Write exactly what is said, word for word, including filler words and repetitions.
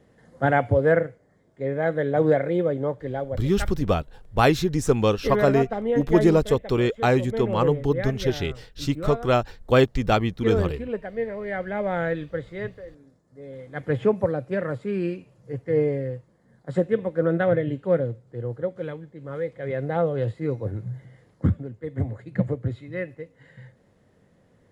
para poder quedar del lado de arriba y no que el agua. বৃহস্পতিবার বাইশে December সকালে উপজেলা চত্বরে আয়োজিত মানববন্ধন শেষে শিক্ষকরা কয়েকটি দাবি তুলে ধরেন। La presión por la tierra sí, este hace tiempo que no andaba en el licor, pero creo que la última vez que había andado había sido con cuando el Pepe Mujica fue presidente.